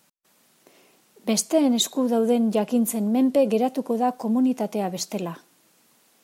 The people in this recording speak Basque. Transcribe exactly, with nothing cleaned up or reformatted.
Besteen esku dauden jakintzen menpe geratuko da komunitatea bestela.